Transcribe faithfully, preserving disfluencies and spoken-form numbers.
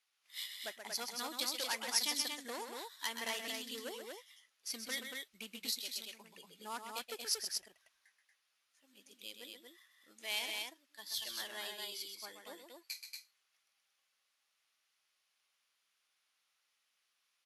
But as of now, just to understand the flow, I am writing you a simple D B T statement only, not a text script. From the table where customer I D is equal to